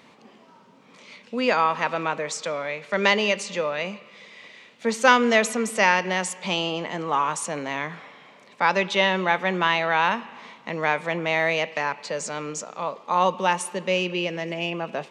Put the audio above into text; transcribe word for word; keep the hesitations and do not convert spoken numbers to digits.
We all have a mother story. For many, it's joy. For some, there's some sadness, pain, and loss in there. Father Jim, Reverend Myra, and Reverend Mary at baptisms all, all bless the baby in the name of the